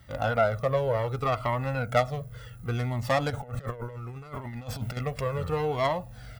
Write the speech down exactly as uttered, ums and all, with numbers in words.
Agradezco a los abogados que trabajaron en el caso. Belén González, Jorge Rolón Luna, Romina Sotelo fueron nuestros abogados.